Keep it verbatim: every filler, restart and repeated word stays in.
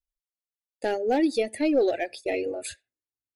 Dallar yatay olarak yayılır.